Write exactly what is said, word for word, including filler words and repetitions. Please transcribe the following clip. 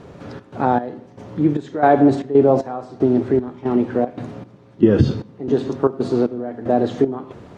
Uh, you've described Mister Daybell's house as being in Fremont County, correct? Yes. And just for purposes of the record, that is Fremont